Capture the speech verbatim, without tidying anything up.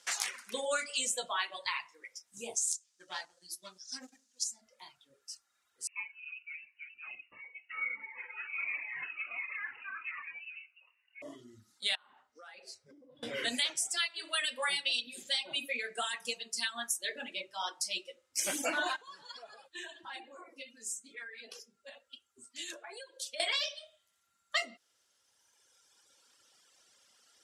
Lord, is the Bible accurate? Yes, the Bible is one hundred percent accurate. Yeah, right. The next time you win a Grammy and you thank me for your God-given talents, they're going to get God taken. I work in mysterious ways. Are you kidding?